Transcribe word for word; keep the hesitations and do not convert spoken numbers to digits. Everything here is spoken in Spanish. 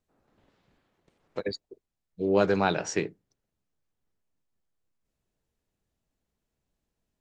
Pues, Guatemala, sí.